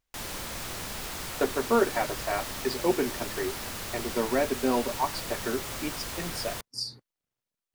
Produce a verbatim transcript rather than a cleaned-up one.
The preferred habitat is open country, and the red-billed oxpecker eats insects.